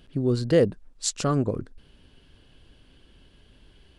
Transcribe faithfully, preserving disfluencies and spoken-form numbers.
He was dead, strangled.